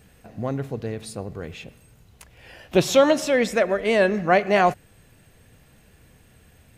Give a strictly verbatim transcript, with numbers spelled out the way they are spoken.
wonderful day of celebration. The sermon series that we're in right now